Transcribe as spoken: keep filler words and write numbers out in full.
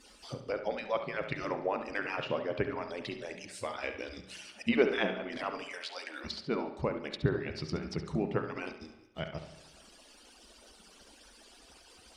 but only lucky enough to go to one international. I got to go in nineteen ninety-five, and even then, I mean, how many years later, it was still quite an experience. It's a, it's a cool tournament. I,